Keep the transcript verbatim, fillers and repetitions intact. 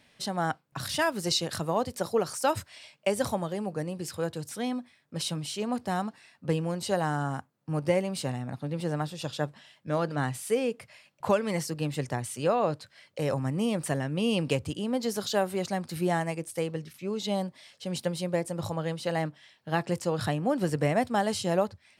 שמה עכשיו זה שחברות יצטרכו לחשוף איזה חומרים מוגנים בזכויות יוצרים, משמשים אותם באימון של המודלים שלהם. אנחנו יודעים שזה משהו שעכשיו מאוד מעסיק, כל מיני סוגים של תעשיות, אומנים, צלמים, Getty Images עכשיו יש להם תביעה נגד Stable Diffusion, שמשתמשים בעצם בחומרים שלהם רק לצורך האימון, וזה באמת מעלה שאלות